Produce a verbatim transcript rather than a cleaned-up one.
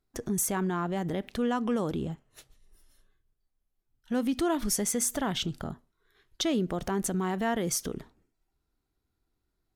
înseamnă a avea dreptul la glorie. Lovitura fusese strașnică. Ce importanță mai avea restul?